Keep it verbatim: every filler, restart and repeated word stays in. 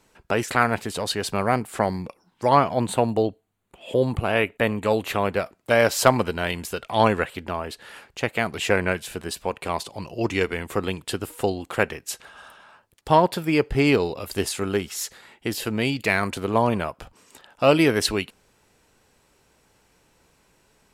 Bass clarinetist Ossius Marant from Riot Ensemble, horn player Ben Goldscheider. They are some of the names that I recognise. Check out the show notes for this podcast on Audioboom for a link to the full credits. Part of the appeal of this release is for me down to the lineup. Earlier this week,